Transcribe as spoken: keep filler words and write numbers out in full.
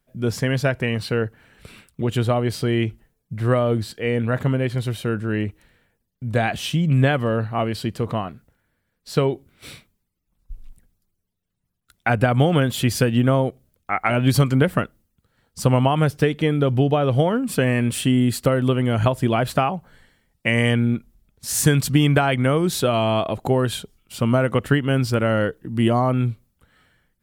the same exact answer, which is obviously drugs and recommendations for surgery that she never obviously took on. So at that moment, she said, you know, I, I got to do something different. So my mom has taken the bull by the horns and she started living a healthy lifestyle. And since being diagnosed, uh, of course, some medical treatments that are beyond